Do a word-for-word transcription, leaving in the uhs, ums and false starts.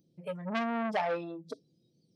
thì mình nâng giày